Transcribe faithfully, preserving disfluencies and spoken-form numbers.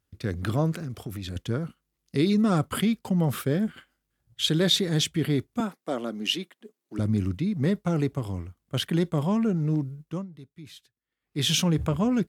était un grand improvisateur. Et il m'a appris comment faire, se laisser inspirer pas par la musique ou la mélodie, mais par les paroles. Parce que les paroles nous donnent des pistes. Et ce sont les paroles